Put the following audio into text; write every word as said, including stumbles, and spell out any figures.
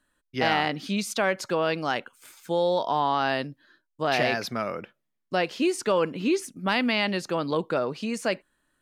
Yeah. And he starts going like full on like Chaz mode. Like he's going, he's, my man is going loco. He's like